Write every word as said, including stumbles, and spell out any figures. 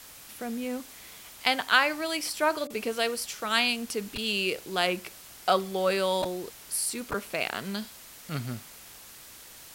from you. And I really struggled because I was trying to be like a loyal super fan. Mm-hmm.